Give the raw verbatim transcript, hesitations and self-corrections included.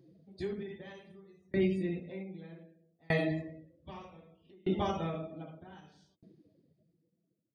to the band who is based in England, and Father, Father